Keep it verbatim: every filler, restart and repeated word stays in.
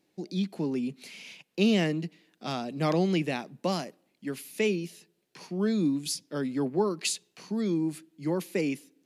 equally. And uh, not only that, but your faith proves, or your works prove your faith